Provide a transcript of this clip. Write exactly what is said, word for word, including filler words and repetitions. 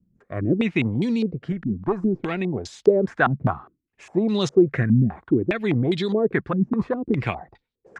and everything you need to keep your business running with Stamps dot com. Seamlessly connect with every major marketplace and shopping cart.